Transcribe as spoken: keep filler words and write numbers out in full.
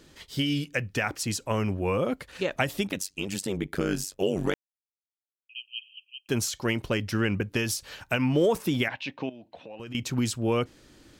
he adapts his own work. Yep. I think it's interesting because already than screenplay driven, but there's a more theatrical quality to his work.